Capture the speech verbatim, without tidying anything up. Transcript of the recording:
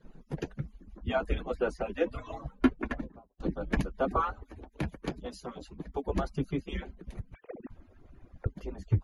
Ya tenemos la sal dentro, vamos a quitar la tapa. Eso es un poco más difícil, tienes que